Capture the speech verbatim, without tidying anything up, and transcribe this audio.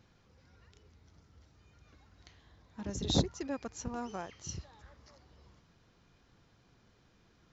разреши тебя поцеловать